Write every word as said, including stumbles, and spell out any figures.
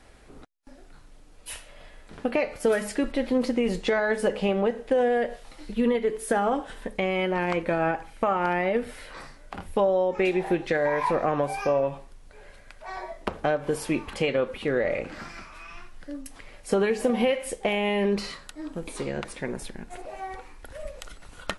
Okay, so I scooped it into these jars that came with the unit itself, and I got five full baby food jars, or almost full, of the sweet potato puree. So there's some hits, and let's see, let's turn this around.